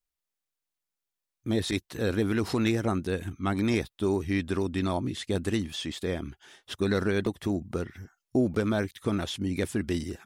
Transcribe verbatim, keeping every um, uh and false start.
Med sitt revolutionerande magneto-hydrodynamiska drivsystem skulle Röd oktober obemärkt kunna smyga förbi